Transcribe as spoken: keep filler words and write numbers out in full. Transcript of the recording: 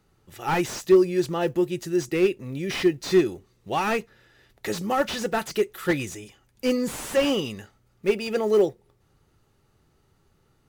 I still use MyBookie to this date, and you should too. Why? Because March is about to get crazy. Insane. Maybe even a little